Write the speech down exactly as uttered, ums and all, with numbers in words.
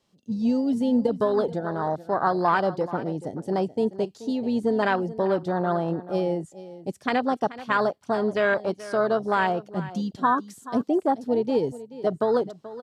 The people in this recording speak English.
using the bullet journal for a lot of different reasons. And I think the key reason that I was bullet journaling is it's kind of like a palate cleanser. It's sort of like a detox. I think that's what it is. The bullet